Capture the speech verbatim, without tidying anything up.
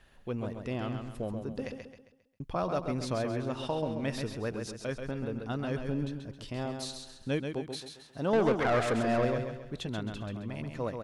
when let down, formed the debt. And piled up inside was a whole mess of letters, opened and unopened, accounts, notebooks, and all the paraphernalia which an untidy man collects.